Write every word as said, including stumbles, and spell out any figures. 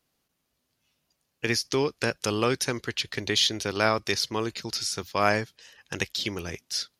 It is thought that the low temperature conditions allowed this molecule to survive and accumulate.